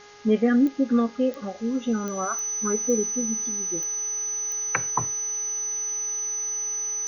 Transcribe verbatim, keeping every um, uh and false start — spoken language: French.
Les vernis pigmentés en rouge et en noir ont été les plus utilisés.